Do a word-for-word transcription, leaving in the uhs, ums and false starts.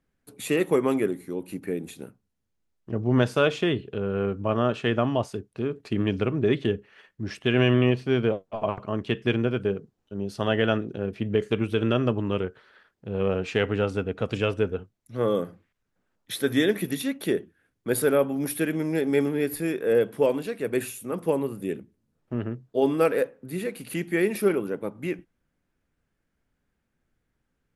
şeye koyman gerekiyor o K P I'nin içine. Ya bu mesela şey e, bana şeyden bahsetti team leader'ım dedi ki müşteri memnuniyeti dedi a- anketlerinde dedi hani sana gelen e, feedbackler üzerinden de bunları e, şey yapacağız dedi katacağız dedi. Ha. İşte diyelim ki diyecek ki mesela bu müşteri memnun- memnuniyeti e, puanlayacak ya beş üstünden puanladı diyelim. Hı hı. Onlar e, diyecek ki K P I'nin şöyle olacak. Bak bir